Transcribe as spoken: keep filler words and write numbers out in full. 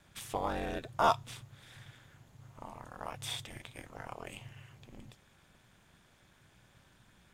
fired up. Alright, where are we?